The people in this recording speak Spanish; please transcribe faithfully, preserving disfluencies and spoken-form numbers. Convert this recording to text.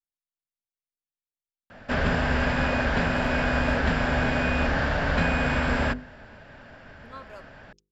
No, pero